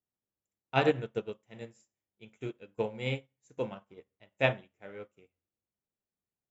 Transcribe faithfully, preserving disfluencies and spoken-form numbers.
Other notable tenants include a gourmet supermarket and family karaoke.